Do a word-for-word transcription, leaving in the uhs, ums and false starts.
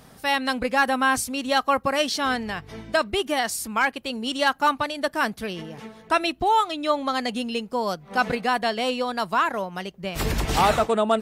F E M ng Brigada Mass Media Corporation, the biggest marketing media company in the country. Kami po ang inyong mga naging lingkod, Kabrigada Leo Navarro Malikden. At ako naman